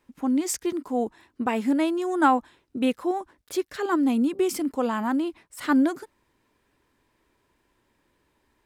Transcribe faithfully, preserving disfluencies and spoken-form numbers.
फ'ननि स्क्रिनखौ बायहोनायनि उनाव बेखौ थिक खालामनायनि बेसेनखौ लानानै सान्नो गोनां।